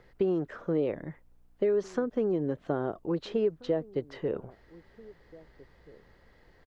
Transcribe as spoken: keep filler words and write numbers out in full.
being clear. There was something in the thought which he objected to.